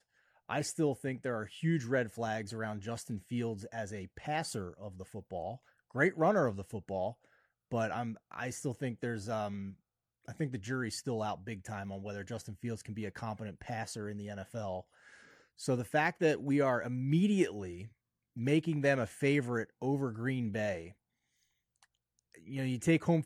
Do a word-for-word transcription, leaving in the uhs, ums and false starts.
I still think there are huge red flags around Justin Fields as a passer of the football, great runner of the football, but I'm I still think there's um I think the jury's still out big time on whether Justin Fields can be a competent passer in the N F L. So the fact that we are immediately making them a favorite over Green Bay, you know, you take home